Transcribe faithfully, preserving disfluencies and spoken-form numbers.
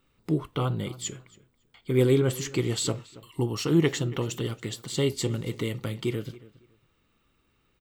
puhtaan neitsyen. Ja vielä ilmestyskirjassa luvussa yhdeksäntoista jakeesta seitsemän eteenpäin kirjoitetaan.